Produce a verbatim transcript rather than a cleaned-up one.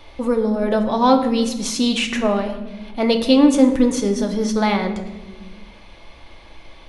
overlord of all Greece, besieged Troy, and the kings and princes of his land.